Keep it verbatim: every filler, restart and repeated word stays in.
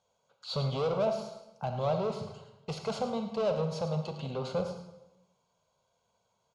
Son hierbas anuales, escasamente a densamente pilosas,